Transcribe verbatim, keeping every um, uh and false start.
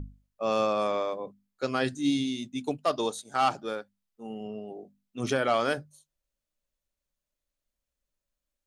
uh, canais de, de computador, assim, hardware, no, no geral, né?